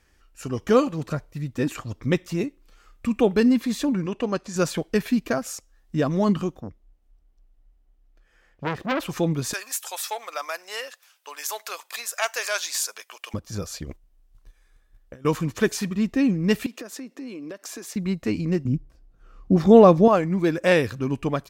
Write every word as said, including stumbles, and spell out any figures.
sur le cœur de votre activité, sur votre métier, tout en bénéficiant d'une automatisation efficace et à moindre coût. L'I R M A, sous forme de service, transforme la manière dont les entreprises interagissent avec l'automatisation. Elle offre une flexibilité, une efficacité et une accessibilité inédites, ouvrant la voie à une nouvelle ère de l'automatisation.